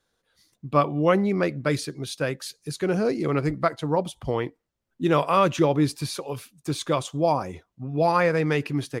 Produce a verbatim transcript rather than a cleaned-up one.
But when you make basic mistakes, it's going to hurt you. And I think back to Rob's point, you know, our job is to sort of discuss why. Why are they making mistakes?